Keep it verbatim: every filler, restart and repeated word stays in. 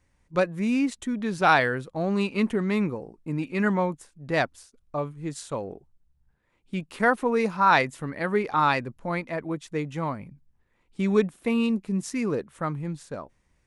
But these two desires only intermingle in the innermost depths of his soul. He carefully hides from every eye the point at which they join. He would fain conceal it from himself.